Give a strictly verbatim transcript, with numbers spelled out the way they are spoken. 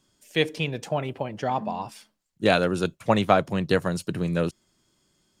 fifteen to twenty point drop off. Yeah, there was a twenty-five point difference between those.